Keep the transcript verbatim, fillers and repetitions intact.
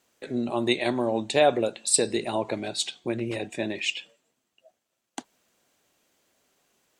"Written on the emerald tablet," said the alchemist, when he had finished.